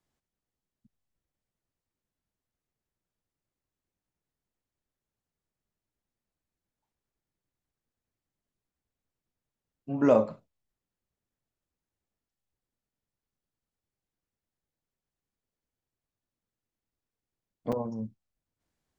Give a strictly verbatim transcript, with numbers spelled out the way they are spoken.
Un blog. Oh,